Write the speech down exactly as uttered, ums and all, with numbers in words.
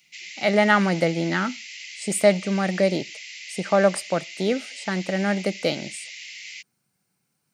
Elena Mădălina și Sergiu Mărgărit, psiholog sportiv și antrenor de tenis.